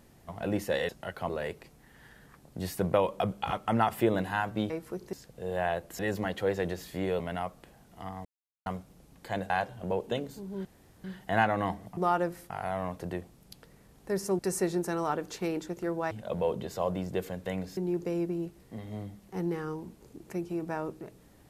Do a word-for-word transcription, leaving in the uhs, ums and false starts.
At least it's kind of like just about, I, I'm not feeling happy with this. That it is my choice. I just feel I'm up. Um, I'm kind of sad about things. Mm-hmm. And I don't know. A lot of... I don't know what to do. There's some decisions and a lot of change with your wife. About just all these different things. The new baby. Mm-hmm. And now thinking about